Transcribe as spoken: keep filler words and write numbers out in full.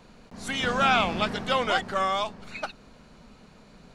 See you around like a donut, what? Carl.